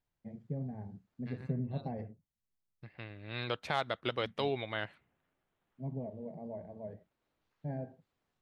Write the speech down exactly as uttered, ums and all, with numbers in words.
เนี่ยเคี่ยวนานมันจะซึมเข้าไปอืมรสชาติแบบระเบิดตู้มออกมาระเบิดระเบิดอร่อยอร่อยแต่